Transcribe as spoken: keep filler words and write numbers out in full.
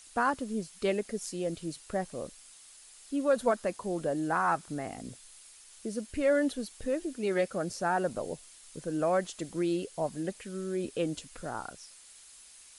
spite of his delicacy and his prattle, he was what they called a live man. His appearance was perfectly reconcilable with a large degree of literary enterprise.